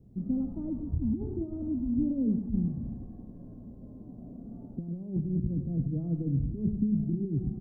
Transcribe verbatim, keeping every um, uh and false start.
Ela faz o segundo ano de direito. Carol vem fantasiada de Sophie Gris.